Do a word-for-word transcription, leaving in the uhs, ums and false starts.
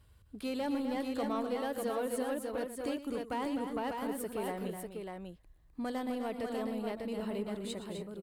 गेल्या महिन्यात कमावलेला जवळजवळ प्रत्येक रुपया रुपया खर्च केला मी. मला नाही वाटत या महिन्यात मी भाडे भरू शकेन.